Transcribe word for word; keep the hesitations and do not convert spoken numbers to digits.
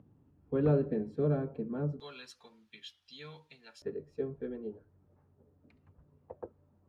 Fue la defensora que más goles convirtió en la selección femenina.